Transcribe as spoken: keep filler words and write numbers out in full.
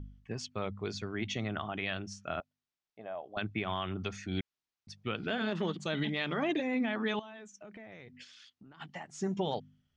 this book was reaching an audience that, you know, went beyond the food. But then once I began writing, I realized, okay, not that simple.